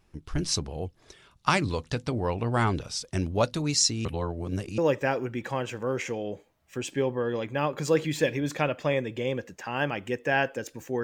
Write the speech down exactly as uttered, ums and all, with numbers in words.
principle, I looked at the world around us. And what do we see? Or when they I feel like that would be controversial for Spielberg. Like now, because like you said, he was kind of playing the game at the time. I get that. That's before